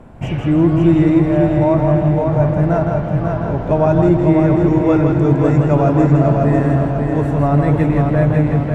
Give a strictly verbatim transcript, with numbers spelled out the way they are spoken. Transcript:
institute जो यही है और हम वो कहते हैं ना वो कवाली की अप्रूवल जो नई कवाली बनाते हैं वो सुनाने के लिए